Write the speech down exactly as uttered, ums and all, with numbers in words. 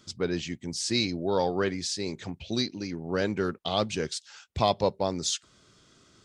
But as you can see, we're already seeing completely rendered objects pop up on the screen.